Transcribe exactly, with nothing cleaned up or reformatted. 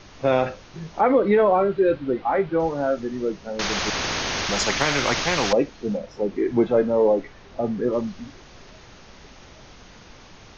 Uh, I'm, you know, honestly, that's the thing. I don't have any like kind of mess. I kind of, I kind of like the mess, like it, which I know, like, um, I'm.